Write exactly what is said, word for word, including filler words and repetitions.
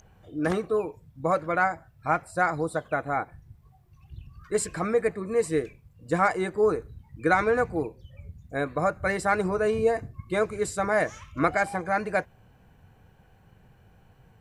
नहीं तो बहुत बड़ा हादसा हो सकता था। इस खम्भे के टूटने से जहां एक और ग्रामीणों को बहुत परेशानी हो रही है, क्योंकि इस समय मकर संक्रांति का